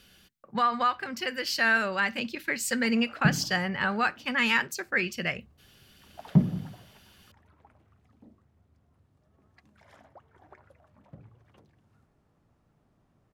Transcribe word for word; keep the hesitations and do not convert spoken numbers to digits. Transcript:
Well, welcome to the show. Uh, thank you for submitting a question. Uh, what can I answer for you today?